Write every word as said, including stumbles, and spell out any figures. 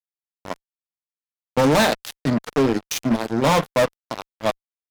The last encouraged my love of God